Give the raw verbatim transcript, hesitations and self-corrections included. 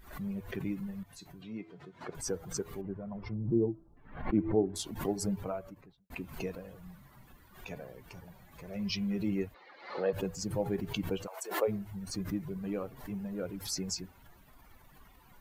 minha querida em psicologia, que eu tive que crescer, conceptualizar novos modelos e pô-los, pô-los em práticas, aquilo que era, que era, que era, que era a engenharia, é, portanto, desenvolver equipas de alto desempenho no sentido de maior e maior eficiência